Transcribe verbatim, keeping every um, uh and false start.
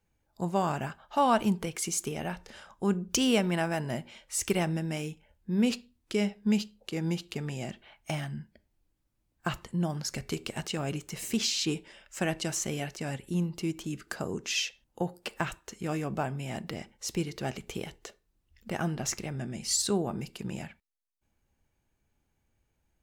och vara har inte existerat. Och det, mina vänner, skrämmer mig mycket, mycket, mycket mer än att någon ska tycka att jag är lite fishy för att jag säger att jag är intuitiv coach och att jag jobbar med spiritualitet. Det andra skrämmer mig så mycket mer.